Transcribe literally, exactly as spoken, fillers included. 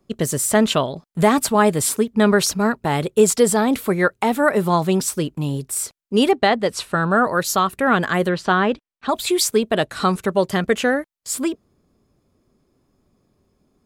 Sleep is essential. That's why the Sleep Number Smart Bed is designed for your ever-evolving sleep needs. Need a bed that's firmer or softer on either side? Helps you sleep at a comfortable temperature? Sleep